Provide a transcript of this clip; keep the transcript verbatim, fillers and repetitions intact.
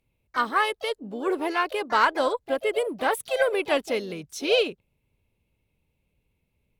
अहाँ एतेक बूढ़ भेला के बादो प्रतिदिन दस किलोमीटर चलि लैत छी?